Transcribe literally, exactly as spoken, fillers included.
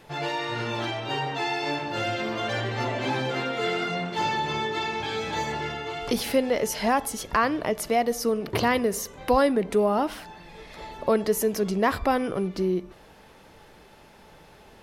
Ich finde, es hört sich an, als wäre das so ein kleines Bäumedorf. Und es sind so die Nachbarn und die